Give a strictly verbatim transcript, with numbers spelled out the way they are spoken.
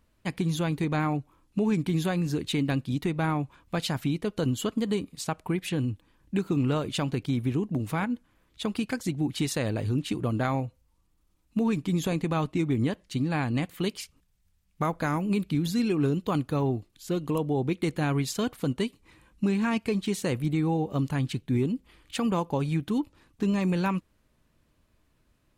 Nhà kinh doanh thuê bao, mô hình kinh doanh dựa trên đăng ký thuê bao và trả phí theo tần suất nhất định subscription được hưởng lợi trong thời kỳ virus bùng phát, trong khi các dịch vụ chia sẻ lại hứng chịu đòn đau. Mô hình kinh doanh thuê bao tiêu biểu nhất chính là Netflix. Báo cáo nghiên cứu dữ liệu lớn toàn cầu The Global Big Data Research phân tích mười hai kênh chia sẻ video âm thanh trực tuyến, trong đó có YouTube từ ngày mười lăm